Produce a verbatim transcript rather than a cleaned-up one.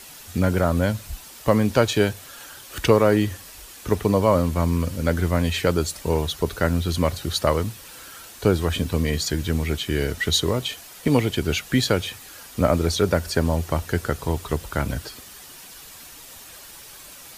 nagrane. Pamiętacie, wczoraj proponowałem Wam nagrywanie świadectw o spotkaniu ze zmartwychwstałym. To jest właśnie to miejsce, gdzie możecie je przesyłać i możecie też pisać na adres redakcja małpa k k k kropka net.